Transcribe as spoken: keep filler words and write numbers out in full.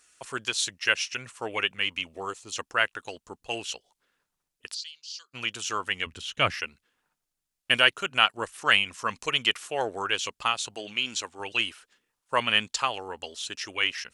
offered this suggestion for what it may be worth as a practical proposal. It seems certainly deserving of discussion, and I could not refrain from putting it forward as a possible means of relief from an intolerable situation.